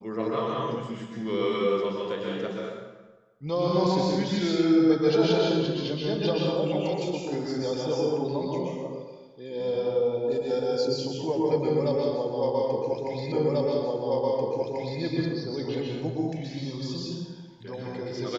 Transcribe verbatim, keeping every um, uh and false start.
Au jardin, hein, ou du coup euh, dans un portail militaire? Non, non, c'est plus. Euh, bah, déjà, j'ai- j'ai- j'aime bien le jardinage. En fait, je trouve que c'est assez reposant, tu vois. Et, euh, et euh, c'est surtout après, ben voilà, pour avoir, pour pouvoir cuisiner, voilà, pour pouvoir, pour pouvoir cuisiner, parce que c'est vrai que j'aime beaucoup cuisiner aussi. Donc, euh, c'est